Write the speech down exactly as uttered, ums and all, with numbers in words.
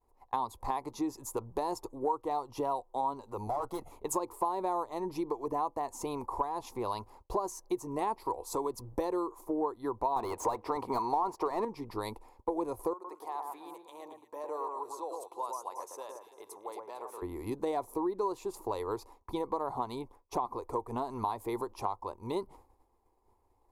ounce packages. It's the best workout gel on the market. It's like five hour energy, but without that same crash feeling. Plus, it's natural, so it's better for your body. It's like drinking a Monster energy drink, but with a third of the caffeine and better results. Plus, like I said, it's way better for you. They have three delicious flavors: peanut butter honey, chocolate coconut, and my favorite, chocolate mint.